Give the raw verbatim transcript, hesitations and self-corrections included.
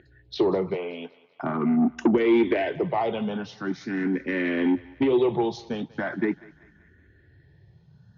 sort of a um, way that the Biden administration and neoliberals think that they